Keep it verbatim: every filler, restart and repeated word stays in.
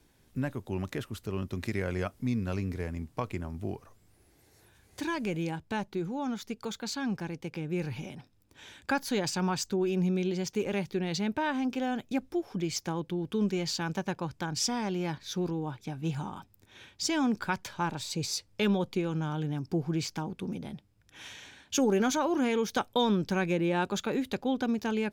Näkökulmakeskustelu nyt on kirjailija Minna Lindgrenin Pakinan vuoro. Tragedia päättyy huonosti, koska sankari tekee virheen. Katsoja samastuu inhimillisesti erehtyneeseen päähenkilöön ja puhdistautuu tuntiessaan tätä kohtaan sääliä, surua ja vihaa. Se on katharsis, emotionaalinen puhdistautuminen. Suurin osa urheilusta on tragediaa, koska yhtä kultamitalia